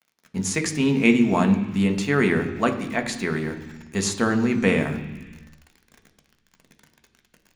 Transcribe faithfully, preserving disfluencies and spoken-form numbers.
In sixteen eighty-one, the interior, like the exterior, is sternly bare.